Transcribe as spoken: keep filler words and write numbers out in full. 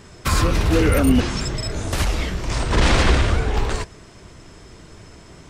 Simply amazing.